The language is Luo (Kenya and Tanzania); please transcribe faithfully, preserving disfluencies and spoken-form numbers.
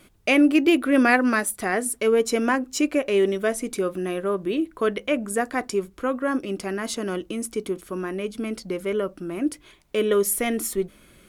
En gi digri mar Masters e weche mag chike e University of Nairobi kod Executive Program International Institute for Management Development e Lausanne, Switzerland.